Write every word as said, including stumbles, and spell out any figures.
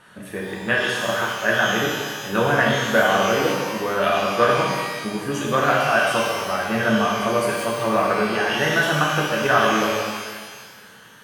في في دماغي الصراحة كنت عايز أعمله، اللي هو أنا أجيب بعربية وأأجرها وبفلوس إيجارها أدفع أقساطها، وبعدين لمّا أخلّص أقساطها والعربية دي زي مثلًا مكتب تأجير عربيات.